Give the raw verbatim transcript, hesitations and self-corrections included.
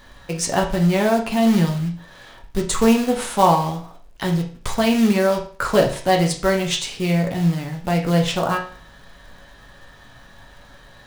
up a narrow canyon between the fall and a plain mural cliff that is burnished here and there by glacial action.